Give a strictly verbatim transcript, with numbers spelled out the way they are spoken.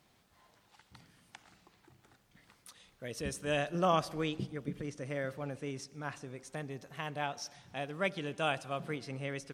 Great, so it's the last week, you'll be pleased to hear, of one of these massive extended handouts. Uh, the regular diet of our preaching here is to